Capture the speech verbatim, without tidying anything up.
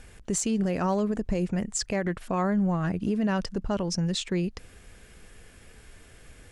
The seed lay all over the pavement, scattered far and wide, even out to the puddles in the street.